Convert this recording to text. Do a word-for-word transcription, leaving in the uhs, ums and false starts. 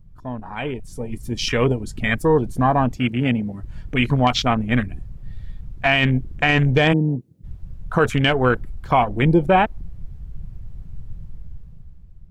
Clone High. It's like it's a show that was canceled. It's not on T V anymore, but you can watch it on the internet. And and then Cartoon Network caught wind of that